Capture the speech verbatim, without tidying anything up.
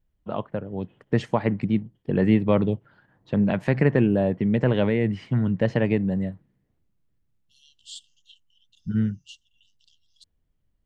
اكتر وتكتشف واحد جديد لذيذ برضه، عشان فكرة التيمات الغبية دي منتشرة جدا يعني. امم